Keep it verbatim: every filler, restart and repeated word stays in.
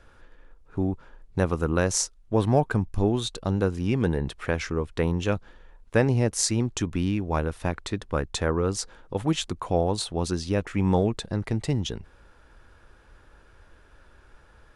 who, nevertheless, was more composed under the imminent pressure of danger than he had seemed to be while affected by terrors of which the cause was as yet remote and contingent.